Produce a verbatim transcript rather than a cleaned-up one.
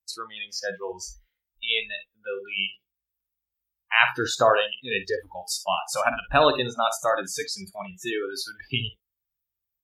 remaining schedules in the league after starting in a difficult spot. So had the Pelicans not started six and twenty-two, this would be